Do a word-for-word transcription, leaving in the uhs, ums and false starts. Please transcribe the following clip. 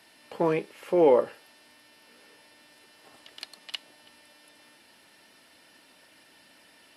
point four.